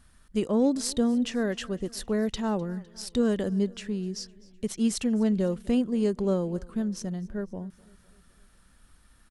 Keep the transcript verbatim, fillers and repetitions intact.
The old stone church with its square tower stood amid trees, its eastern window faintly aglow with crimson and purple.